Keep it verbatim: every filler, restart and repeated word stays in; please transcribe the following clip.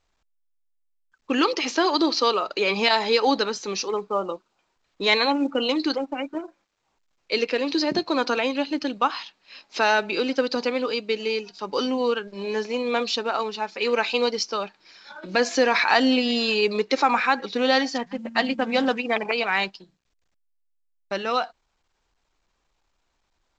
كلهم تحسها اوضه وصاله، يعني هي هي اوضه بس مش اوضه وصاله. يعني انا اللي كلمته ده ساعتها، اللي كلمته ساعتها كنا طالعين رحله البحر، فبيقول لي طب انتوا هتعملوا ايه بالليل؟ فبقول له نازلين ممشى بقى ومش عارفه ايه ورايحين وادي ستار. بس راح قال لي متفق مع حد؟ قلت له لا لسه هتفق. قال لي طب يلا بينا انا جايه معاكي. فاللي هو